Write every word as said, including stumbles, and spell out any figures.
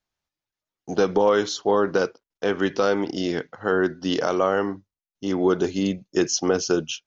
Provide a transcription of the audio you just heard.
The boy swore that every time he heard the alarm he would heed its message.